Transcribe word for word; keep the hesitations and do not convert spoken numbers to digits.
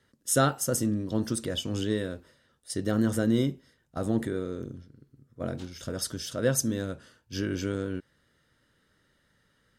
Ça, ça c'est une grande chose qui a changé euh, ces dernières années, avant que, voilà, que je traverse ce que je traverse, mais euh, je, je,